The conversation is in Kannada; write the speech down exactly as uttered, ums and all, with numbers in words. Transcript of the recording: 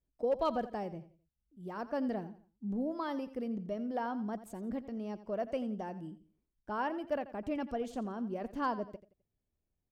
ಕೋಪ ಬರ್ತಾ ಇದೆ. ಯಾಕಂದ್ರ ಭೂಮಾಲೀಕರಿಂದ ಬೆಂಬಲ ಮತ್ ಸಂಘಟನೆಯ ಕೊರತೆಯಿಂದಾಗಿ ಕಾರ್ಮಿಕರ ಕಠಿಣ ಪರಿಶ್ರಮ ವ್ಯರ್ಥ ಆಗತ್ತೆ.